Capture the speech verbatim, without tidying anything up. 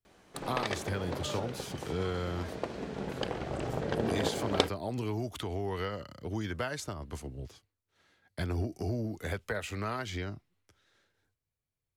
A is het heel interessant. Uh, om eens vanuit een andere hoek te horen hoe je erbij staat, bijvoorbeeld. En hoe, hoe het personage